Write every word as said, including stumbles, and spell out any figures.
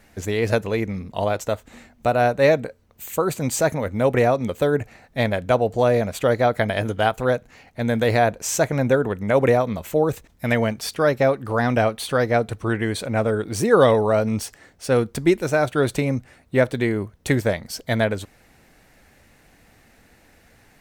as the A's had the lead and all that stuff. But uh, they had first and second with nobody out in the third, and a double play and a strikeout kind of ended that threat. And then they had second and third with nobody out in the fourth, and they went strikeout, ground out, strikeout to produce another zero runs. So to beat this Astros team, you have to do two things, and that is